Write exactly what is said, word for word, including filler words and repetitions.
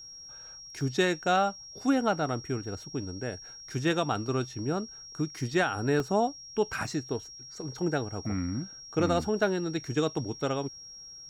규제가 후행하다라는 표현을 제가 쓰고 있는데 규제가 만들어지면 그 규제 안에서 또 다시 또 성장을 하고 음. 그러다가 음. 성장했는데 규제가 또 못 따라가면